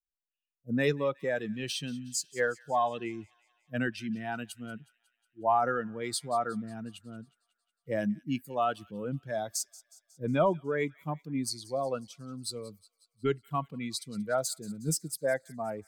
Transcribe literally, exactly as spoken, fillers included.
And they look at emissions, air quality, energy management, water and wastewater management, and ecological impacts. And they'll grade companies as well in terms of good companies to invest in. And this gets back to my